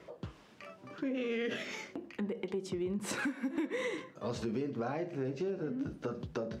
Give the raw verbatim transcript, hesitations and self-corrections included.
Een, een beetje wind. Als de wind waait, weet je, dat, dat, dat